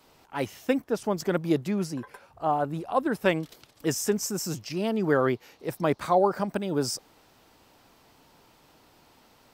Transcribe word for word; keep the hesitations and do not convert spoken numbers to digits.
I think this one's going to be a doozy. Uh, the other thing is, since this is January, if my power company was